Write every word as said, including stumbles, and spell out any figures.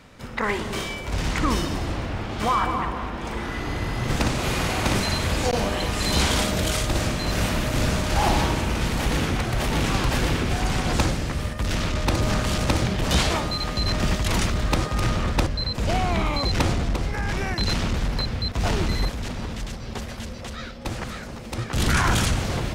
Three, two, one.